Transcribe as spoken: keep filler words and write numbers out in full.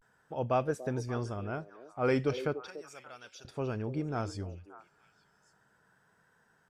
Obawy z tym związane, ale i doświadczenia zebrane przy tworzeniu gimnazjum.